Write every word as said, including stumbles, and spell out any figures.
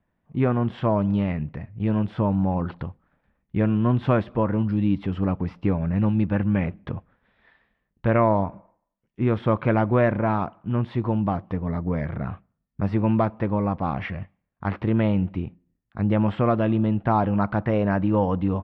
Io non so niente, io non so molto, io non so esporre un giudizio sulla questione, non mi permetto. Però io so che la guerra non si combatte con la guerra, ma si combatte con la pace, altrimenti andiamo solo ad alimentare una catena di odio